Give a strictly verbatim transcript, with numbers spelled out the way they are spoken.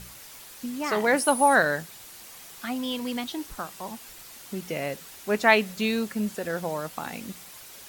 Yes. So where's the horror? I mean, we mentioned Pearl. We did, which I do consider horrifying.